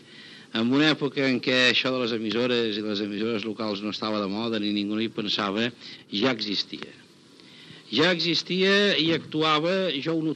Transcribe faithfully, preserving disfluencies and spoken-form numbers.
En una època en què això de les emissores i les emissores locals no estava de moda ni ningú no hi pensava, ja existia. Ja existia i actuava, jo ho